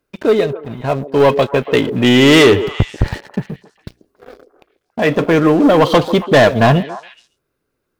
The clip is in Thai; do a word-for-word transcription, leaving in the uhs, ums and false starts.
ก็ยังทำตัวปกติดีใครจะไปรู้เลยว่าเขาคิดแบบนั้น